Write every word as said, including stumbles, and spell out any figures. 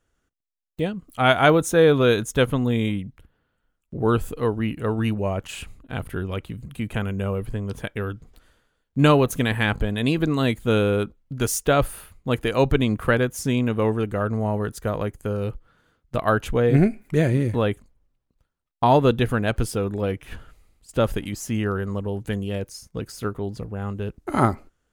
Yeah, I, I would say that it's definitely worth a re a rewatch after like you you kind of know everything that's ha- or know what's gonna happen, and even like the the stuff like the opening credits scene of Over the Garden Wall where it's got like the the archway. Mm-hmm. Yeah, yeah. Like all the different episode like stuff that you see are in little vignettes like circles around it. Ah,